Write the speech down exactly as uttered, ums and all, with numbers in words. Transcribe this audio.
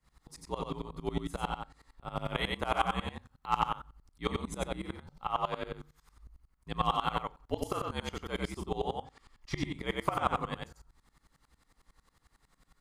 dvojica Renitarame a Joni Zagir, ale nemala nárok. Podstatné však takisto bolo, či Greg Van Avermaet